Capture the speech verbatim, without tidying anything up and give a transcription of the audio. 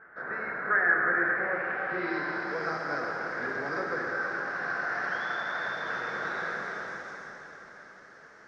Steve Graham for his fourth team was up medal. He's one of the biggest.